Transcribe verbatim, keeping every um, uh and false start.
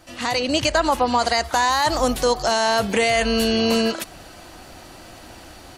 Hari ini kita mau pemotretan untuk uh, brand